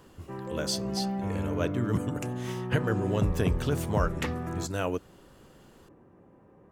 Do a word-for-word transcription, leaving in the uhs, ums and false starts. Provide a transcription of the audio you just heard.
lessons. You know, I do remember, I remember one thing, Cliff Martin, who's now with